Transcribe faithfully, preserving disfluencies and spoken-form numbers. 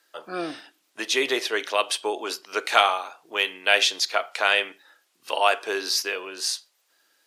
Mm. The G D three Club Sport was the car when Nations Cup came. Vipers, there was